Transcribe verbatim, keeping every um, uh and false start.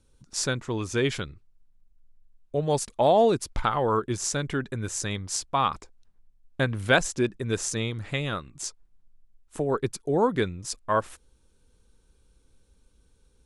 Centralization. Almost all its power is centered in the same spot and vested in the same hands, for its organs are